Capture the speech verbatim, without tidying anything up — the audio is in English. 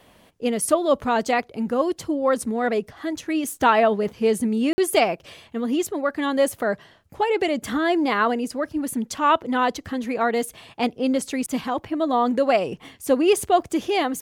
in a solo project and go towards more of a country style with his music. And well, he's been working on this for quite a bit of time now, and he's working with some top-notch country artists and industries to help him along the way. So we spoke to him